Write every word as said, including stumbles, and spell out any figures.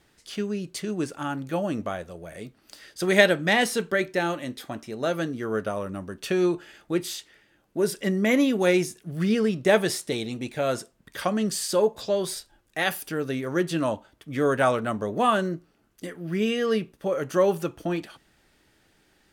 Q E two was ongoing, by the way. So we had a massive breakdown in twenty eleven, Eurodollar number two, which was in many ways really devastating because coming so close after the original Eurodollar number one, it really put, drove the point